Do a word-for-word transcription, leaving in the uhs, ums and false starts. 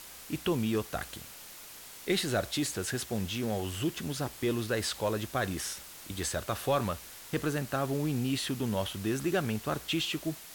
Hitomi Otake. Estes artistas respondiam aos últimos apelos da escola de Paris e, de certa forma, representavam o início do nosso desligamento artístico